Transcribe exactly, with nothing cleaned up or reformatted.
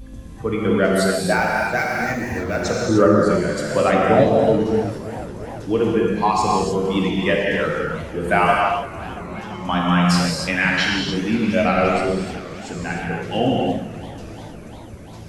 putting the reps in, that, that that's a prerequisite, but I don't think would have been possible for me to get there without my mindset and actually believing that I was going to that could own